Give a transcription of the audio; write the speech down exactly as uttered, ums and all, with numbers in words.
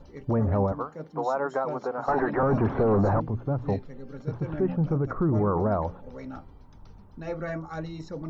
When, however, the latter got within a hundred yards or so of the helpless vessel, the suspicions of the crew were aroused.